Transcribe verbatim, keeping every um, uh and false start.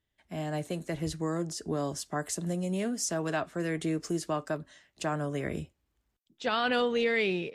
And I think that his words will spark something in you. So without further ado, please welcome John O'Leary. John O'Leary,